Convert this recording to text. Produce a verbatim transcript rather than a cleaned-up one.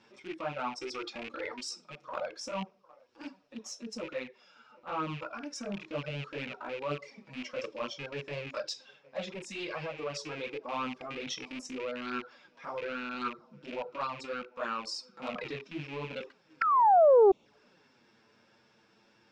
three point five ounces or ten grams of product, so it's it's okay. Um, but I'm excited to go ahead and create an eye look and try the blush and everything, but as you can see, I have the rest of my makeup on: foundation, concealer, powder, bronzer, brows. Um, I did use a little bit of